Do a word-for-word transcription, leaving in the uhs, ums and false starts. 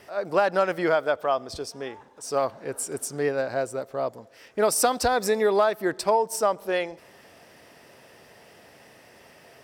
I'm glad none of you have that problem. It's just me. So it's, it's me that has that problem. You know, sometimes in your life you're told something